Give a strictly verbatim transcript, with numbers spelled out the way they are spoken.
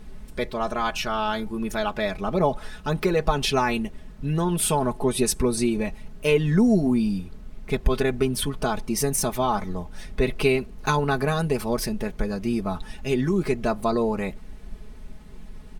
rispetto alla traccia in cui mi fai la perla, però anche le punchline non sono così esplosive. È lui che potrebbe insultarti senza farlo, perché ha una grande forza interpretativa, è lui che dà valore